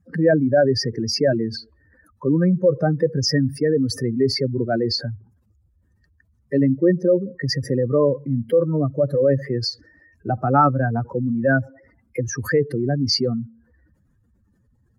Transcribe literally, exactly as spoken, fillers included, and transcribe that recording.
realidades eclesiales con una importante presencia de nuestra Iglesia burgalesa. El encuentro que se celebró en torno a cuatro ejes, la palabra, la comunidad, el sujeto y la misión,